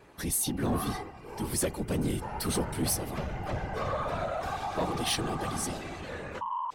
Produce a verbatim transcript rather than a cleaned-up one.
J'aurais cible envie de vous accompagner toujours plus avant. Hors des chemins balisés.